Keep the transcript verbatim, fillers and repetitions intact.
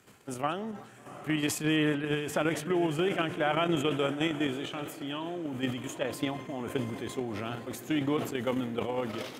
se vendre. Puis ça a explosé quand Clara nous a donné des échantillons ou des dégustations. On a fait goûter ça aux gens. Fait que si tu y goûtes, c'est comme une drogue.